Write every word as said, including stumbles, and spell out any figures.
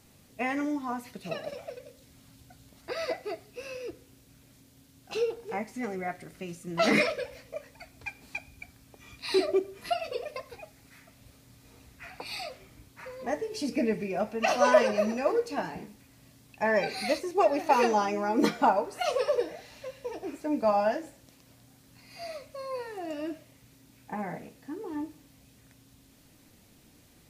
animal hospital. I accidentally wrapped her face in there. I think she's going to be up and flying in no time. All right, this is what we found lying around the house. Some gauze. All right, come on.